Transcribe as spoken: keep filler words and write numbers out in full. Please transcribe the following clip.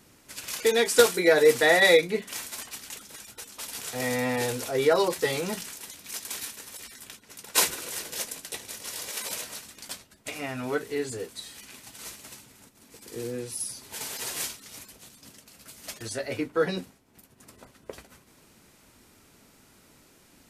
Okay, next up we got a bag and a yellow thing and what is it? Is is the apron?